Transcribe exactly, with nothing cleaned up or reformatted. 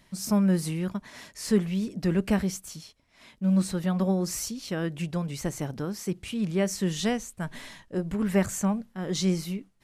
sans mesure celui de l'Eucharistie. Nous nous souviendrons aussi euh, du don du sacerdoce. Et puis, il y a ce geste euh, bouleversant. Euh, Jésus